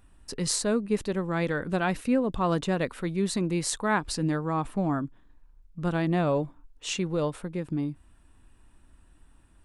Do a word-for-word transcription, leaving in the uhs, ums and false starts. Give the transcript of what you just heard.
is so gifted a writer that I feel apologetic for using these scraps in their raw form, but I know she will forgive me.